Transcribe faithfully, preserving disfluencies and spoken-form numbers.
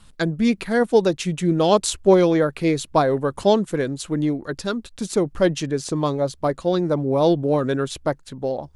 And be careful that you do not spoil your case by overconfidence when you attempt to sow prejudice among us by calling them well-born and respectable.